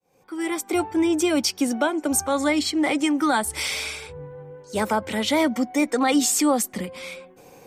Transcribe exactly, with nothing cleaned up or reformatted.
Вы растрепанные девочки с бантом, сползающим на один глаз. Я воображаю, будто это мои сестры.